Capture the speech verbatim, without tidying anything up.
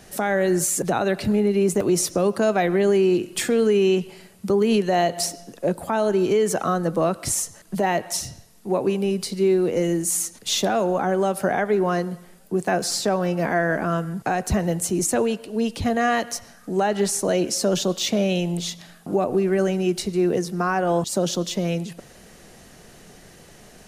As far as the other communities that we spoke of, I really, truly believe that equality is on the books, that what we need to do is show our love for everyone without showing our um, uh, tendencies. So we we cannot legislate social change. What we really need to do is model social change.